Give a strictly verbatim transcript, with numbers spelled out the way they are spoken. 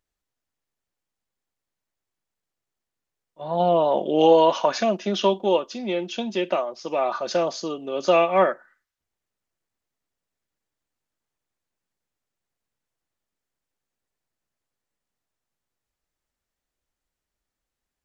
哦，我好像听说过，今年春节档是吧？好像是哪吒二。